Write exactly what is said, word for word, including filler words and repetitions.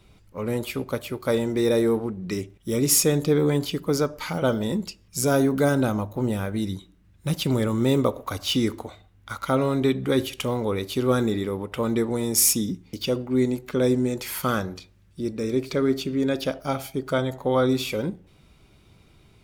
olw'enkyukakyuka y'embeera y'obudde. Yali ssentebe w'enkiiko za Paalamenti za Uganda amakumi abiri. Nakimwero mmemba ku kakiiko akalondeddwa ekitongole ekirwanirira obutonde bw'ensi ekya Green Climate Fund, ye Director w'ekibiina kya African Coalition